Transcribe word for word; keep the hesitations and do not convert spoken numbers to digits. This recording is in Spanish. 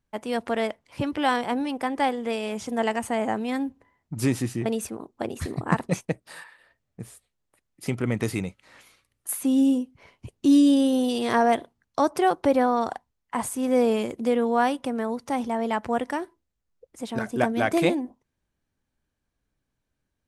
creativos. Por ejemplo, a, a mí me encanta el de Yendo a la casa de Damián. Sí, sí, sí. Buenísimo, buenísimo, arte. Es simplemente cine. Sí, y a ver, otro, pero así de, de Uruguay que me gusta es la Vela Puerca. Se llama ¿La, así la, también. la qué? ¿Tienen?